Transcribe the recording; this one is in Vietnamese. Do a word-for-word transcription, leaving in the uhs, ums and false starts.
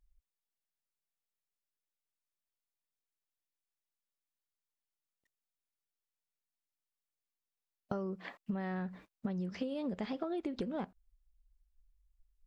Ừ, mà mà nhiều khi á, người ta hay có cái tiêu chuẩn là